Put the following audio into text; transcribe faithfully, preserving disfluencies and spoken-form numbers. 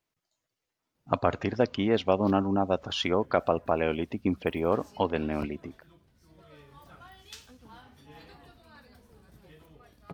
A partir d'aquí es va donar una datació cap al Paleolític inferior o del Neolític.